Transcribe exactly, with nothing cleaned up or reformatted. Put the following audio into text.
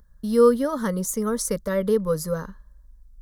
য়ৌ য়ৌ হানী সিঙৰ ছেটাৰডে বজোৱা